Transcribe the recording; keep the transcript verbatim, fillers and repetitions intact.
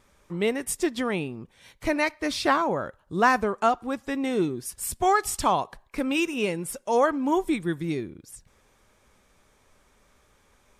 Minutes to Dream. Connect the shower, lather up with the news, sports talk, comedians, or movie reviews.